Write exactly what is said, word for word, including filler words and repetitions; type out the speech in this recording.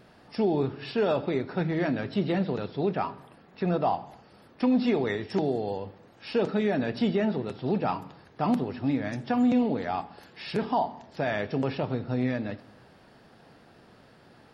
驻社会科学院的纪检组的组长听得到，中纪委驻社科院的纪检组的组长、党组成员张英伟啊，十号在中国社会科学院的